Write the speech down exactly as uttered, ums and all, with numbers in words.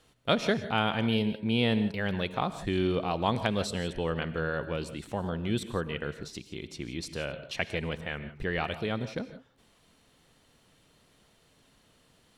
Oh, sure. Uh, I mean, me and Aaron Lakoff, who uh, longtime listeners will remember was the former news coordinator for C K U T. We used to check in with him periodically on the show.